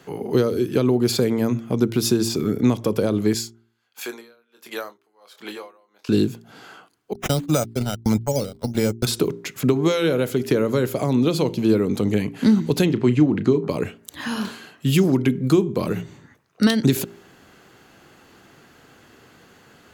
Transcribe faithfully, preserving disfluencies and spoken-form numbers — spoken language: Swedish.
Och jag, jag låg i sängen, hade precis nattat Elvis. Funderade lite grann på vad jag skulle göra av mitt liv. Och jag läste den här kommentaren och blev bestört. För då började jag reflektera, vad är det för andra saker vi gör runt omkring? Mm. Och tänkte på jordgubbar. Jordgubbar. Men... Det